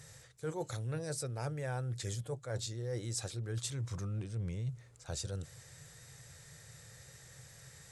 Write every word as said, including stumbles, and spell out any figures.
결국 강릉에서 남해안 제주도까지의 이 사실 멸치를 부르는 이름이 사실은